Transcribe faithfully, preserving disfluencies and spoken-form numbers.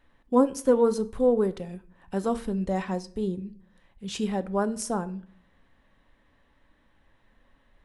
Once there was a poor widow, as often there has been, and she had one son.